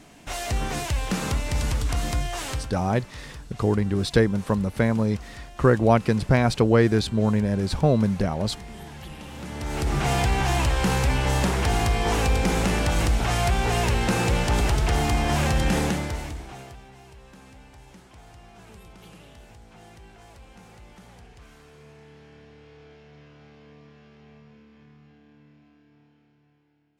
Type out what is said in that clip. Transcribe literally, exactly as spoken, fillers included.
Died. According to a statement from the family, Craig Watkins passed away this morning at his home in Dallas.